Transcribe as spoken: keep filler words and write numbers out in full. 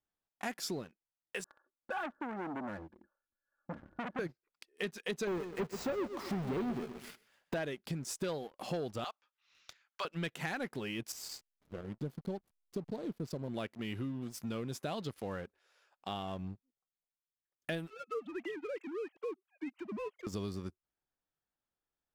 excellent, especially in the nineties. It's it's a it's so creative that it can still hold up, but mechanically it's very difficult to play for someone like me who's no nostalgia for it. Um, and those are the games that I can really speak to the most, because those are the